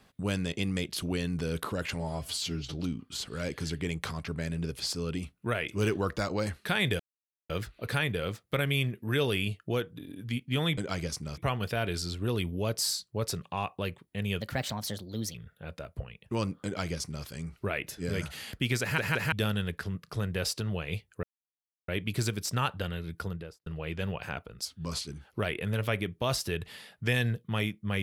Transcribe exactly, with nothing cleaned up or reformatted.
when the inmates win, the correctional officers lose, right? Because they're getting contraband into the facility. Right. Would it work that way? Kind of, a kind of. But I mean, really, what the, the only I guess nothing. problem with that is, is really what's what's an like any of the correctional officers losing at that point? Well, I guess nothing. Right. Yeah. Like, because it had to be done in a clandestine way, right? Right. Because if it's not done in a clandestine way, then what happens? Busted. Right. And then if I get busted, then my my